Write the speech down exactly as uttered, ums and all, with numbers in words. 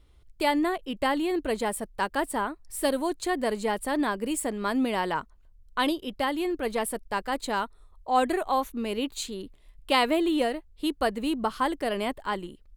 त्यांना इटालियन प्रजासत्ताकाचा सर्वोच्च दर्जाचा नागरी सन्मान मिळाला आणि इटालियन प्रजासत्ताकाच्या ऑर्डर ऑफ मेरिटची कॅव्हॅलियर ही पदवी बहाल करण्यात आली.